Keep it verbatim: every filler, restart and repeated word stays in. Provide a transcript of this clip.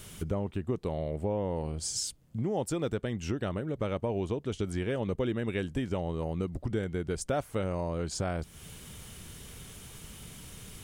Donc, écoute, on va... Nous, on tire notre épingle du jeu quand même là, par rapport aux autres. Là, je te dirais, on n'a pas les mêmes réalités. On, on a beaucoup de, de, de staff. Euh, ça...